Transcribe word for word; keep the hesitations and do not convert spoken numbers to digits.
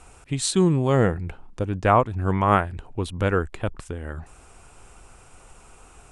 He soon learned that a doubt in her mind was better kept there.